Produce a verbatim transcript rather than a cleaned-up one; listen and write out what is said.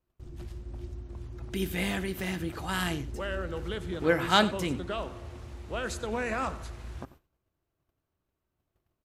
Be very, very quiet. Where in Oblivion We're are we hunting. To go? Where's the way out?